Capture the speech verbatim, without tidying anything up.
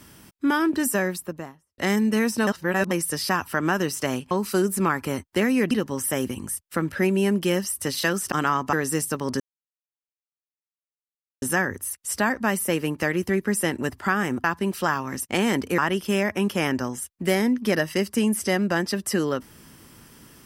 Mom deserves the best, and there's no better place to shop for Mother's Day. Whole Foods Market. They're your eatable savings, from premium gifts to showstopper on all irresistible desserts. Start by saving thirty-three percent with Prime shopping flowers and body care and candles. Then get a fifteen-stem bunch of tulips